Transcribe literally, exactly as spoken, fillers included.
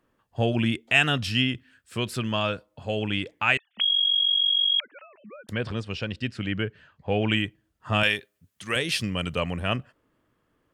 Holy Energy, vierzehn Mal Holy Ice. Mehr drin ist wahrscheinlich dir zuliebe. Holy Hydration, meine Damen und Herren.